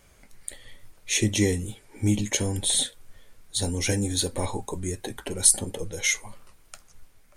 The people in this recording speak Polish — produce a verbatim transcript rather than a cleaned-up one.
"Siedzieli, milcząc, zanurzeni w zapachu kobiety, która stąd odeszła."